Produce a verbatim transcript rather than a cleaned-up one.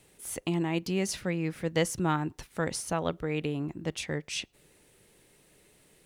and ideas for you for this month for celebrating the church.